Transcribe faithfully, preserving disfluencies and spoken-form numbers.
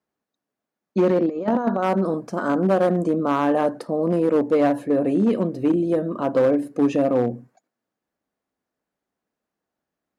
Ihre Lehrer waren unter anderem die Maler Tony Robert-Fleury und William Adolphe Bouguereau.